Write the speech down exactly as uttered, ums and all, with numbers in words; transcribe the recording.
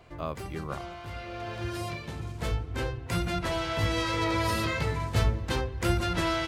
of Iran.